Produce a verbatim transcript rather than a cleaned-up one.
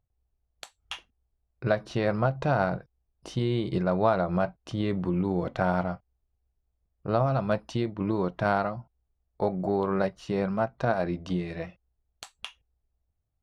Lacet matar tye i lawala ma tye bulu otara lawala ma tye bulu otara oguro lacet matar i dyere.